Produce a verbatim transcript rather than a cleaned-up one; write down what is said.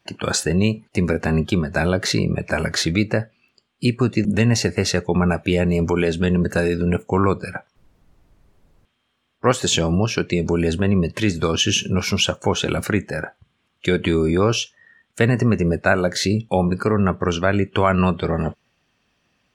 και το ασθενή την βρετανική μετάλλαξη, η μετάλλαξη Β, είπε ότι δεν είναι σε θέση ακόμα να πει αν οι εμβολιασμένοι μεταδίδουν ευκολότερα. Πρόσθεσε όμως ότι οι εμβολιασμένοι με τρεις δόσεις νοσούν σαφώς ελαφρύτερα και ότι ο ιός φαίνεται με τη μετάλλαξη όμικρον να προσβάλλει το ανώτερο.